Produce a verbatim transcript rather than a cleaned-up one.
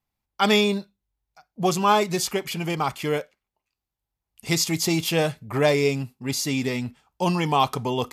I mean, was my description of him accurate? History teacher, greying, receding, unremarkable looking.